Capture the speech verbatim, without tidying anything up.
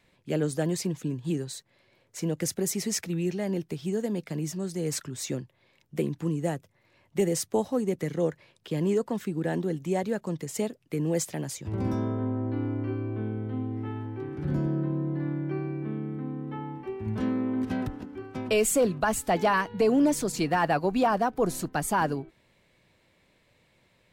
y a los daños infligidos, sino que es preciso inscribirla en el tejido de mecanismos de exclusión, de impunidad, de despojo y de terror que han ido configurando el diario acontecer de nuestra nación. Es el basta ya de una sociedad agobiada por su pasado.